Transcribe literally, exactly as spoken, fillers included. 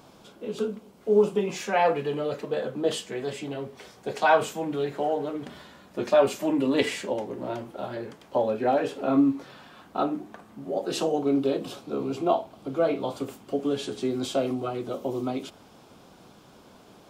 it's a, always been shrouded in a little bit of mystery, this, you know, the Klaus Wunderlich organ, the Klaus Wunderlich organ, I, I apologise. Um, and what this organ did, there was not a great lot of publicity in the same way that other makes.